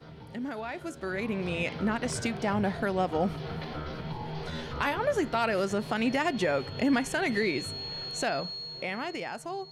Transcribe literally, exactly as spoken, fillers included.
And my wife was berating me not to stoop down to her level. I honestly thought it was a funny dad joke, and my son agrees. So, am I the asshole?